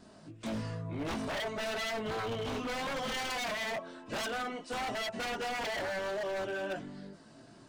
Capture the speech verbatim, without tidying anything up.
میخوام برم اون رو دلم تا داره